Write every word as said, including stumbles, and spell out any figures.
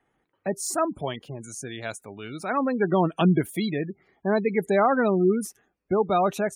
At some point, Kansas City has to lose. I don't think they're going undefeated. And I think if they are going to lose, Bill Belichick's